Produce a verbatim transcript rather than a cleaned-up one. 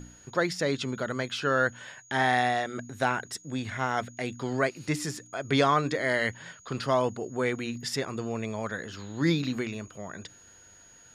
Great stage, and we've got to make sure um, that we have a great, this is beyond our control, but where we sit on the warning order is really, really important.